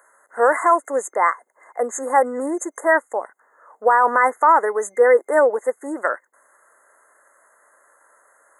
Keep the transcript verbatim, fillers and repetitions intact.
Her health was bad, and she had me to care for, while my father was very ill with a fever.